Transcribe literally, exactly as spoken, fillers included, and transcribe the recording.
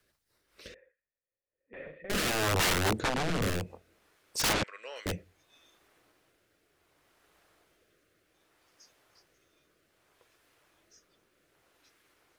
Eu nunca não. Você lembra o nome?